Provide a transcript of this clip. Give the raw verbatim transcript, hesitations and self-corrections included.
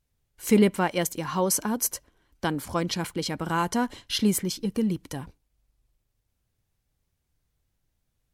Philipp war erst ihr Hausarzt, dann freundschaftlicher Berater, schließlich ihr Geliebter.